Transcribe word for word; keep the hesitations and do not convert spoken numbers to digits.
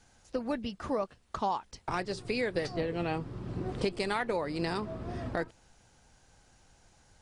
The would-be crook caught. I just fear that they're going to kick in our door, you know, or